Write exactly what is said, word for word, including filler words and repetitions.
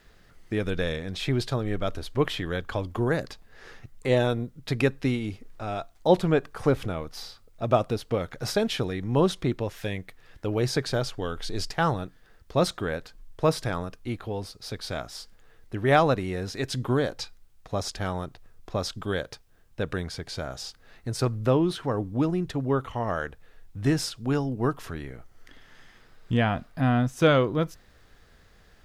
the other day, and she was telling me about this book she read called Grit. And to get the uh, ultimate cliff notes about this book, essentially, most people think the way success works is talent plus grit plus talent equals success. The reality is it's grit plus talent plus grit that brings success. And so those who are willing to work hard, this will work for you. Yeah. Uh, so let's